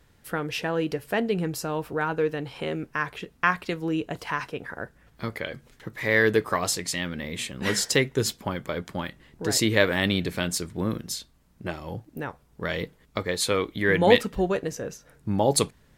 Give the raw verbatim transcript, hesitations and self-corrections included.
from Shelley defending himself rather than him act- actively attacking her. Okay. Prepare the cross-examination. Let's take this point by point. Does right. he have any defensive wounds? No. No. Right? Okay, so you're admit- Multiple witnesses. Multiple.